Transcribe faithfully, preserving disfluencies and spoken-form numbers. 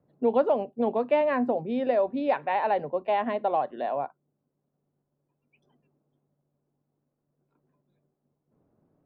หนูก็ส่งหนูก็แก้งานส่งพี่เร็วพี่อยากได้อะไรหนูก็แก้ให้ตลอดอยู่แล้วอะ